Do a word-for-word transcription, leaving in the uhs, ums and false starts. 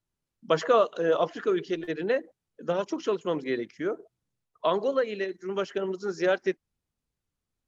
Başka e, Afrika ülkelerine daha çok çalışmamız gerekiyor. Angola ile Cumhurbaşkanımızın ziyaret